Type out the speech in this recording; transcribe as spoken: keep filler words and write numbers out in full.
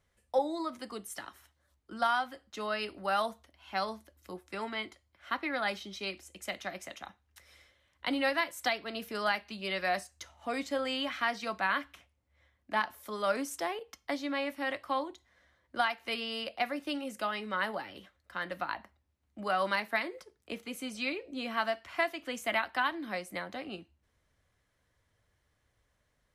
all of the good stuff. Love, joy, wealth, health, fulfillment, happy relationships, et cetera, et cetera. And you know that state when you feel like the universe totally has your back? That flow state, as you may have heard it called? Like the everything is going my way kind of vibe. Well, my friend, if this is you, you have a perfectly set out garden hose now, don't you?